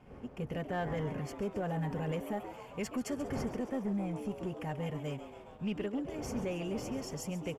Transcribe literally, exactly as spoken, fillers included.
que trata del respeto a la naturaleza, he escuchado que se trata de una encíclica verde. Mi pregunta es si la Iglesia se siente